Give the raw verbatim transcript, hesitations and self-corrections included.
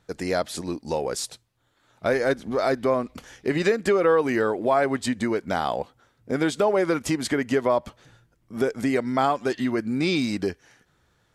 at the absolute lowest. I, I, I don't – if you didn't do it earlier, why would you do it now? And there's no way that a team is going to give up the, the amount that you would need